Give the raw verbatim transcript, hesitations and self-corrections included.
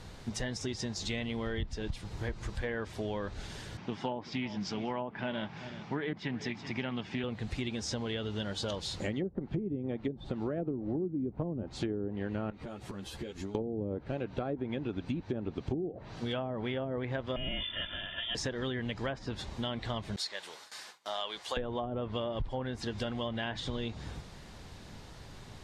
intensely since January to, to prepare for the fall season, so we're all kind of we're itching to, to get on the field and compete against somebody other than ourselves. And you're competing against some rather worthy opponents here in your non-conference schedule, uh, kind of diving into the deep end of the pool. We are, we are. We have, uh, I said earlier, an aggressive non-conference schedule. Uh, we play a lot of uh, opponents that have done well nationally.